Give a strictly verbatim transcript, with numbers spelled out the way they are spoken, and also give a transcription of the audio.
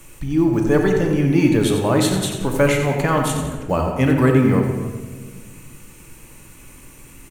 you with everything you need as a licensed professional counselor while integrating your